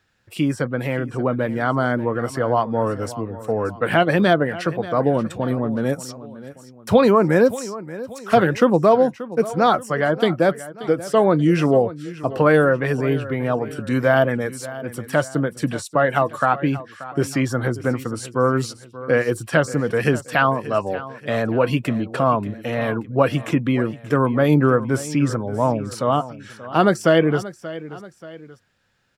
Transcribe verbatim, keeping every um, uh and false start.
keys have been handed to Wembanyama, and we're going to see a lot more of this moving forward. But having him having a triple-double in twenty-one minutes, twenty-one minutes, having a triple-double, it's nuts. Like, I think that's that's so unusual, a player of his age being able to do that, and it's it's a testament to, despite how crappy this season has been for the Spurs, it's a testament to his talent level and what he can become and what he could be the remainder of this season alone. So I, I'm excited. I'm excited.